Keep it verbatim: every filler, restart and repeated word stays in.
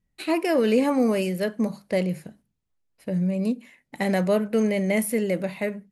حاجة وليها مميزات مختلفة. فاهماني؟ انا برضو من الناس اللي بحب